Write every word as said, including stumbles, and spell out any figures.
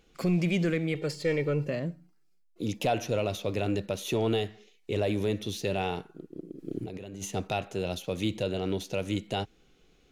Condivido le mie passioni con te? Il calcio era la sua grande passione e la Juventus era una grandissima parte della sua vita, della nostra vita.